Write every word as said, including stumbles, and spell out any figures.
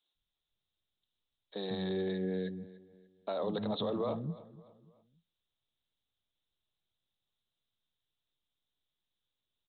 إيه، اقول لك انا سؤال بقى.